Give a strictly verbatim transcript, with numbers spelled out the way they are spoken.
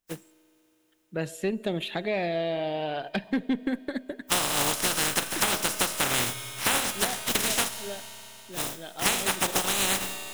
بس بس انت مش حاجة. لا لا لا لا لا.